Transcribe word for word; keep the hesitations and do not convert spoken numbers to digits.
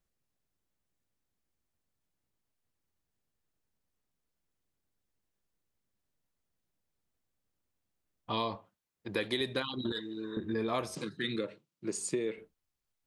اه، ده الجيل الدعم لل... للارسنال فينجر للسير.